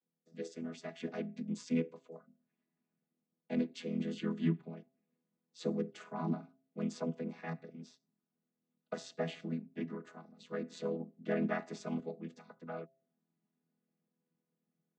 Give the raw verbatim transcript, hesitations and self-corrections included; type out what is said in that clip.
this intersection. I didn't see it before. And it changes your viewpoint. So with trauma, when something happens, especially bigger traumas, right? So getting back to some of what we've talked about